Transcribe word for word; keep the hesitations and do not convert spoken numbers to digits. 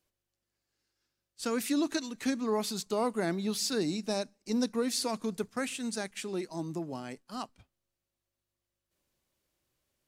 So if you look at Kubler-Ross's diagram, you'll see that in the grief cycle, depression's actually on the way up.